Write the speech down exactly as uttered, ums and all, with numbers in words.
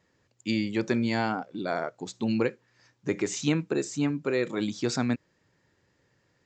Y yo tenía la costumbre de que siempre, siempre religiosamente